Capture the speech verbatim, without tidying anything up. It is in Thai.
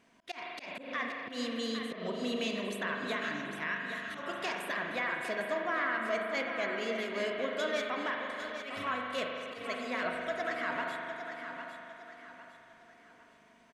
แกะแกะทุกอันมีมีสมมติมีเมนูสามอย่างนะเขาก็แกะสามอย่างเสร็จแล้วก็วางไว้เต็มแกลลี่เลยเว้ยกูก็เลยต้องแบบไปคอยเก็บใส่ขยะแล้วเขาก็จะมาถามว่า